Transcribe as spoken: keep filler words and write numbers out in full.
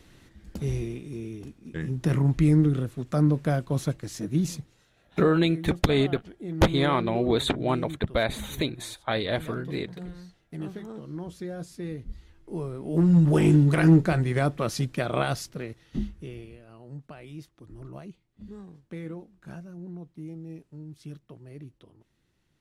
eh, eh, sí. interrumpiendo y refutando cada cosa que se dice. Learning to play the piano was one of the best things I ever did. En efecto, no se hace uh, un buen, gran candidato así que arrastre eh, a un país, pues no lo hay. No. Pero cada uno tiene un cierto mérito, ¿no?